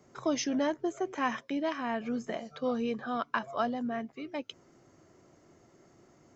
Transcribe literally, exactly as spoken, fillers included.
خشونت مثل تحقیر هر روزه، توهین‌ها، افعال منفی و